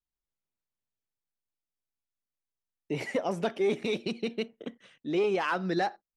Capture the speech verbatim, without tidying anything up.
قصدك ايه؟ ليه يا عم لا؟